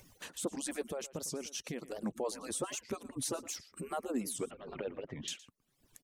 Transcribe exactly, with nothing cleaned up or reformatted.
Sobre os eventuais parceiros de esquerda no pós-eleições, Pedro Nuno Santos, nada disso, Ana Madureira Martins.